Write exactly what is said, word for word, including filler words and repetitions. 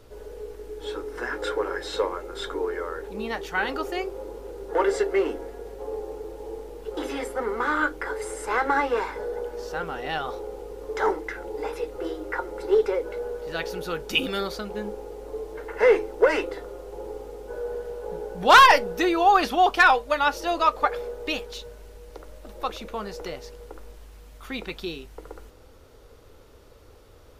So that's what I saw in the schoolyard. You mean that triangle thing? What does it mean? It is the mark of Samael. Samael? Don't let it be completed. He's like some sort of demon or something? Hey, wait! Why do you always walk out when I still got qu- Bitch! What the fuck's she put on this desk? Creeper key.